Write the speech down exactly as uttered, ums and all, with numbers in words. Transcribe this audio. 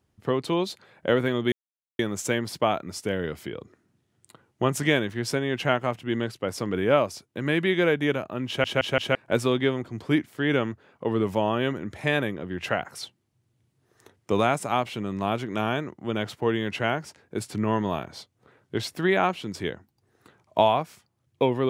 Pro Tools, everything will be in the same spot in the stereo field. Once again, if you're sending your track off to be mixed by somebody else, it may be a good idea to uncheck check, check, check, as it will give them complete freedom over the volume and panning of your tracks. The last option in Logic nine when exporting your tracks is to normalize. There's three options here: off, overload,